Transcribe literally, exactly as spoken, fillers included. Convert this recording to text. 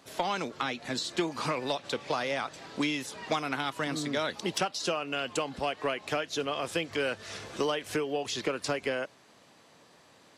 Final eight has still got a lot to play out with one and a half rounds mm. to go. You touched on uh, Don Pike, great coach, and I think uh, the late Phil Walsh has got to take a